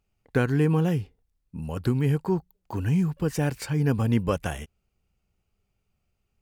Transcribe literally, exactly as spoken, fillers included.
डाक्टरले मलाई मधुमेहको कुनै उपचार छैन भनी बताए।